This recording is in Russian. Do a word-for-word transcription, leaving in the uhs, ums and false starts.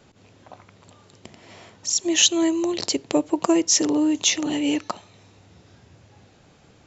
смешной мультик попугай целует человека